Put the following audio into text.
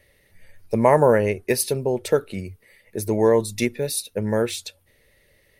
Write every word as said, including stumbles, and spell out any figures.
The Marmara, Istanbul, Turkey is the world's deepest immersed